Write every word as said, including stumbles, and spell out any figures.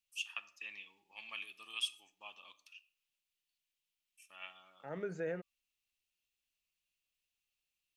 مفيش حد تاني، وهم اللي يقدروا يثقوا في بعض اكتر. ف عامل زي هنا